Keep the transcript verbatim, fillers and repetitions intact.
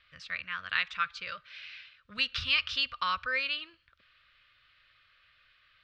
this right now that I've talked to. We can't keep operating